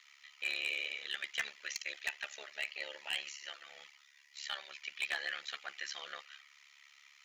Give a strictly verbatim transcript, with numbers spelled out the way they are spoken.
e lo mettiamo in queste piattaforme che ormai si sono, si sono moltiplicate, non so quante sono,